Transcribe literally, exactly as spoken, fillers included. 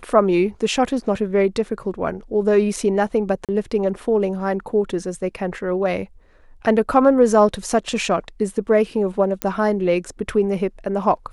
from you, the shot is not a very difficult one, although you see nothing but the lifting and falling hindquarters as they canter away. And a common result of such a shot is the breaking of one of the hind legs between the hip and the hock.